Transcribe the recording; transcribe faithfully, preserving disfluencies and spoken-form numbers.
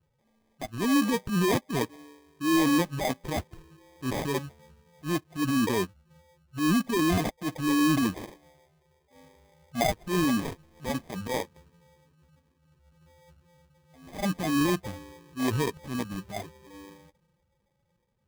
Really get to the effort. You will look back up. He said, you couldn't go. You can not speak no English. My feelings went for that. Sometime later, we heard Kennedy died.